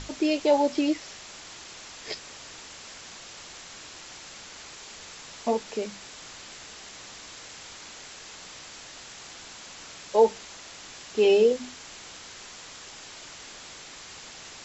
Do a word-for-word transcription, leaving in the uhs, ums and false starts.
होती है क्या वो चीज? ओके। ओके।